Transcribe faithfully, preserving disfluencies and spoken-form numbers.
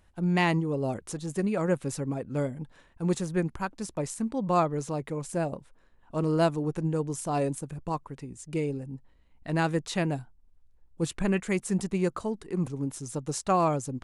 a manual art such as any artificer might learn, and which has been practiced by simple barbers like yourself, on a level with the noble science of Hippocrates, Galen, and Avicenna, which penetrates into the occult influences of the stars and